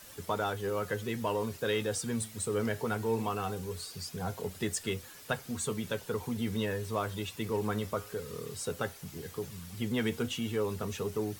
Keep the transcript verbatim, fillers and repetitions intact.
vypadá, že jo, a každý balon, který jde svým způsobem jako na golmana nebo nějak opticky, tak působí tak trochu divně, zvlášť když ty golmani pak se tak jako divně vytočí, že on tam šel tou